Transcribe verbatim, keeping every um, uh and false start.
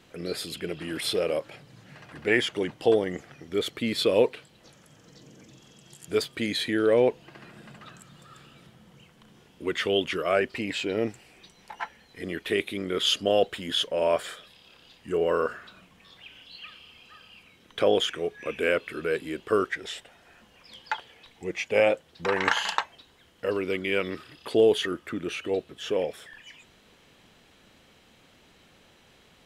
and this is going to be your setup. You're basically pulling this piece out, this piece here out, which holds your eyepiece in, and you're taking this small piece off your telescope adapter that you had purchased, which that brings everything in closer to the scope itself.